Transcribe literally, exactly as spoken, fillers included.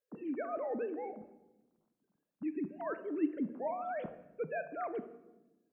You got all this? You can partially comply, but that's not what